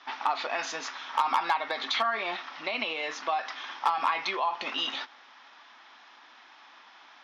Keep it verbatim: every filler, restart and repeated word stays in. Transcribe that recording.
Uh, for instance, um, I'm not a vegetarian, Nene is, but um, I do often eat